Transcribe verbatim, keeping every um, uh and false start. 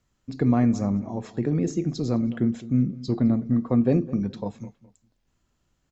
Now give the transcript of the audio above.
und gemeinsam auf regelmäßigen Zusammenkünften, sogenannten Konventen, getroffen.